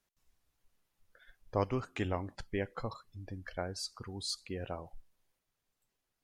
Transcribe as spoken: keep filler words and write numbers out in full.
Dadurch gelangt Berkach in den Kreis Groß-Gerau.